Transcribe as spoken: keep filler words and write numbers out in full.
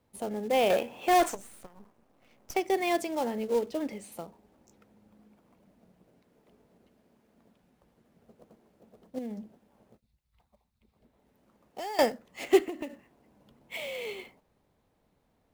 있었는데 헤어졌어. 최근에 헤어진 건 아니고 좀 됐어. 응. 응.